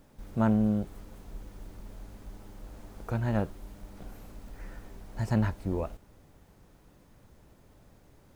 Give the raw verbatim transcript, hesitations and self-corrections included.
มันก็น่าจะน่าจะหนักอยู่อะ